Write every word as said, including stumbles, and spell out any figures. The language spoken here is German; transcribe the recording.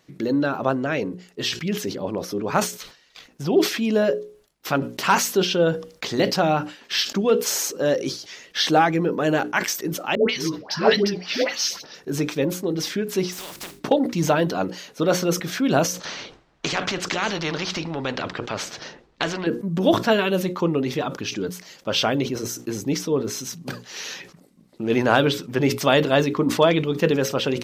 Blender, aber nein, es spielt sich auch noch so. Du hast so viele fantastische Kletter, Sturz, äh, ich schlage mit meiner Axt ins Eis und halte mich fest, Sequenzen, und es fühlt sich so punktdesignt an, sodass du das Gefühl hast, ich habe jetzt gerade den richtigen Moment abgepasst. Also ein Bruchteil einer Sekunde und ich wäre abgestürzt. Wahrscheinlich ist es, ist es nicht so, das ist... Wenn ich, eine halbe, wenn ich zwei, drei Sekunden vorher gedrückt hätte, wäre es wahrscheinlich